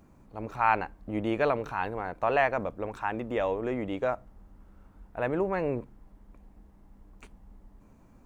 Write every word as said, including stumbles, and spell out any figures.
รำคาญอ่ะอยู่ดีก็รำคาญขึ้นมาตอนแรกก็แบบรำคาญนิดเดียวแล้วอยู่ดีก็อะไรไม่รู้แม่ง